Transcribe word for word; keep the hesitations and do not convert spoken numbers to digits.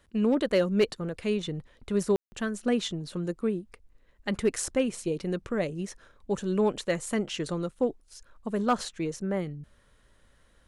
nor did they omit on occasion to resort to translations from the Greek, and to expatiate in the praise or to launch their censures on the faults of illustrious men.